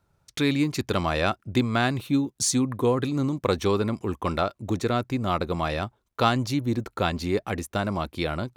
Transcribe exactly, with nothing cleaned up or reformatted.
Australian ചിത്രമായ the man who SUD ഗോഡിൽ നിന്നും പ്രചോദനം ഉൾക്കൊണ്ട ഗുജറാത്തി നാടകമായ കാഞ്ചി വിരുധ് കാഞ്ചിയെ അടിസ്ഥാനമാക്കിയാണ്